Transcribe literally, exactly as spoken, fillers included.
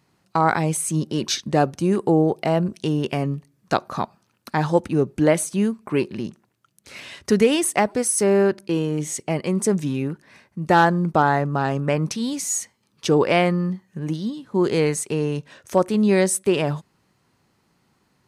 R I C H W O M A N dot com. I hope it will bless you greatly. Today's episode is an interview done by my mentees, Joanne Lee, who is a fourteen years stay-at-home